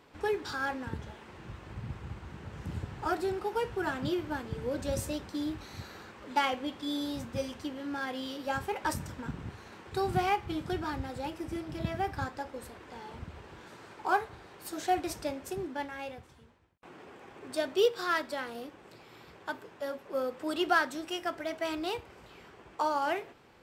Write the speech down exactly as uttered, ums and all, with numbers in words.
बिल्कुल बाहर ना जाए। और जिनको कोई पुरानी बीमारी हो जैसे कि डायबिटीज़, दिल की बीमारी या फिर अस्थमा, तो वह बिल्कुल बाहर ना जाए क्योंकि उनके लिए वह घातक हो सकता है। और सोशल डिस्टेंसिंग बनाए रखें। जब भी बाहर जाएं, अब पूरी बाजू के कपड़े पहने और